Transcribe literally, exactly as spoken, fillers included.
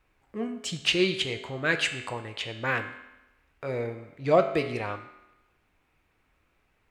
اون تیکه‌ای که کمک میکنه که من یاد بگیرم